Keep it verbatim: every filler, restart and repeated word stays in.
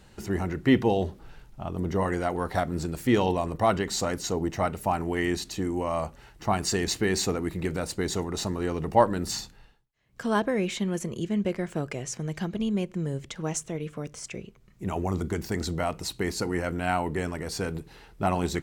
three hundred people. Uh, the majority of that work happens in the field on the project site, so we tried to find ways to uh, try and save space so that we can give that space over to some of the other departments. Collaboration was an even bigger focus when the company made the move to West thirty-fourth Street. You know, one of the good things about the space that we have now, again, like I said, not only is it